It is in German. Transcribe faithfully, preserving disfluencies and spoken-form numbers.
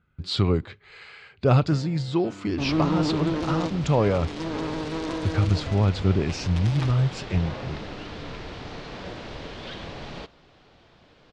zurück. Da hatte sie so viel Spaß und Abenteuer. Mir kam es vor, als würde es niemals enden.